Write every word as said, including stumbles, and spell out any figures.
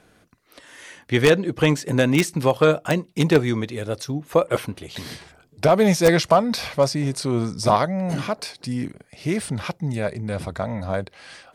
Wir werden übrigens in der nächsten Woche ein Interview mit ihr dazu veröffentlichen. Da bin ich sehr gespannt, was sie hier zu sagen hat. Die Häfen hatten ja in der Vergangenheit